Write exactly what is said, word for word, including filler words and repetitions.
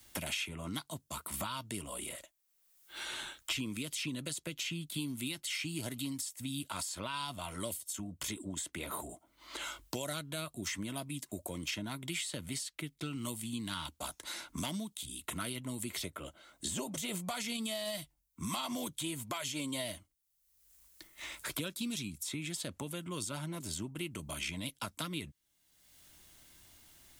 Strašilo, naopak vábilo je. Čím větší nebezpečí, tím větší hrdinství a sláva lovců při úspěchu. Porada už měla být ukončena, když se vyskytl nový nápad. Mamutík najednou vykřikl: Zubři v bažině! Mamuti v bažině! Chtěl tím říci, že se povedlo zahnat zubry do bažiny a tam je